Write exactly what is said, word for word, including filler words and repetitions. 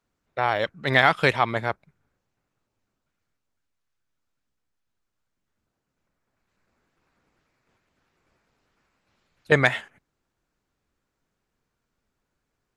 ได้เป็นไงครับเคยทำไหมครับใช่ไหม